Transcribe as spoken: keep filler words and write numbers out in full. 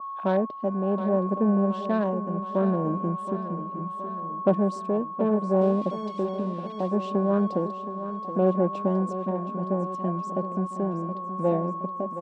Art had made her a little more shy than formerly in Sydney, but her straightforward way of taking whatever she wanted made her transparent little attempts at concealment very pathetic.